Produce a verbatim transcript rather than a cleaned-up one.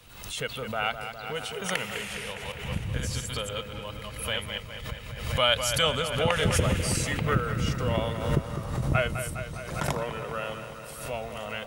chip it back, which isn't a big deal. It's just a thing. But still, this board is like super strong. I've, I've thrown it around, fallen on it.